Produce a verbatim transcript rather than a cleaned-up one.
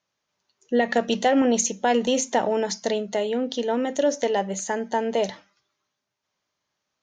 La capital municipal dista unos treinta y un kilómetros de la de Santander.